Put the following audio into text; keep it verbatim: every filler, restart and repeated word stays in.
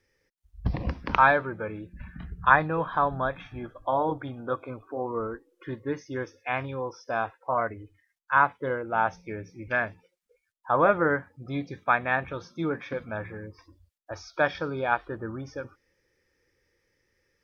Hi everybody, I know how much you've all been looking forward to this year's annual staff party after last year's event. However, due to financial stewardship measures, especially after the recent